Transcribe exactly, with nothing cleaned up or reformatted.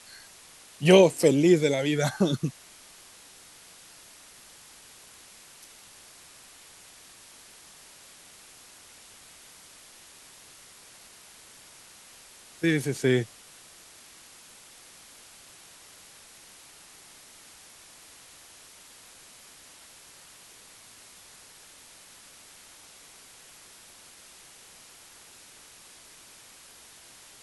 Yo feliz de la vida. Sí, sí, sí.